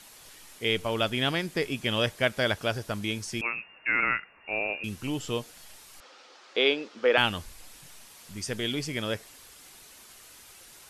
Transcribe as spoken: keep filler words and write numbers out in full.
eh, paulatinamente y que no descarta que las clases también sigan incluso en verano. Dice Pierluisi que no descarta